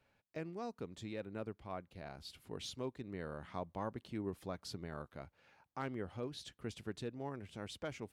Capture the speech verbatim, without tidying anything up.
And welcome to yet another podcast for Smoke and Mirror, How Barbecue Reflects America. I'm your host, Christopher Tidmore, and it's our special